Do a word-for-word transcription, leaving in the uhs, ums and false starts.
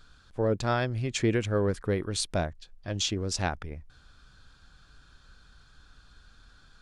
For a time he treated her with great respect, and she was happy.